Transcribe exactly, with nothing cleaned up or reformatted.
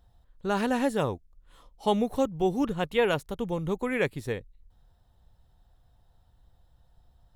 লাহে লাহে যাওক। সন্মুখত বহুত হাতীয়ে ৰাস্তাটো বন্ধ কৰি ৰাখিছে।